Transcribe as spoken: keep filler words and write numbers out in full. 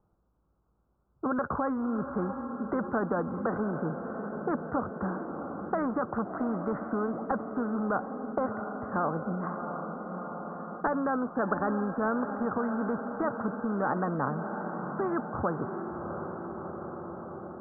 On a croyé dépendante brisée. Et pourtant, elles accomplissent des choses absolument extraordinaires. Un homme sabranijam qui relie les terres continents à la nage. C'est le projet.